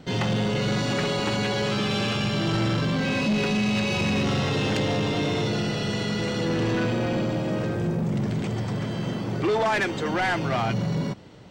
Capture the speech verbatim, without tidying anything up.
Blue item to Ramrod.